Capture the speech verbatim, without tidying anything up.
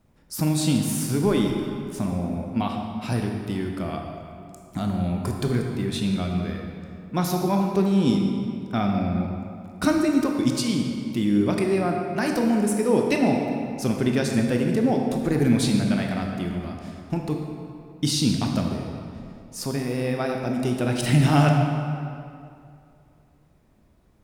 そのシーンすごいそのまあ入るっていうか、あのグッとくるっていうシーンがあるので、まあそこは本当にあの完全にトップいちいっていうわけではないと思うんですけど、でもそのプリキュア全体で見てもトップレベルのシーンなんじゃないかなっていうのが本当一シーンあったので、それはやっぱ見ていただきたいな